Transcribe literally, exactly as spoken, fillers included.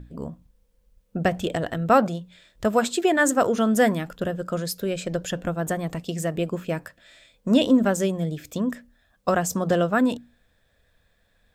B T L M Body to właściwie nazwa urządzenia, które wykorzystuje się do przeprowadzania takich zabiegów jak nieinwazyjny lifting oraz modelowanie